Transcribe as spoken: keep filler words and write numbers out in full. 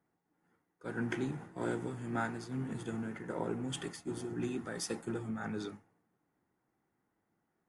Currently, however, humanism is dominated almost exclusively by secular humanism.